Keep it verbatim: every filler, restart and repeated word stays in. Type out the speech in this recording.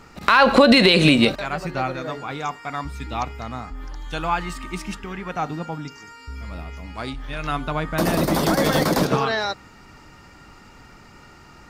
आप खुद ही देख लीजिए। सिद्धार्थ था भाई, आपका नाम सिद्धार्थ था ना। चलो आज इसकी इसकी स्टोरी बता दूंगा पब्लिक को। मैं बताता हूँ भाई, मेरा नाम था भाई पहले